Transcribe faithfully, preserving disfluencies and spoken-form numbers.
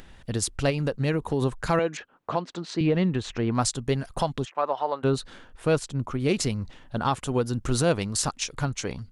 It is plain that miracles of courage, constancy, and industry must have been accomplished by the Hollanders, first in creating and afterwards in preserving such a country.